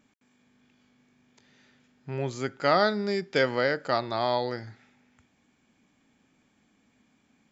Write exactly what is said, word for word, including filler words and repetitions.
музыкальные тв каналы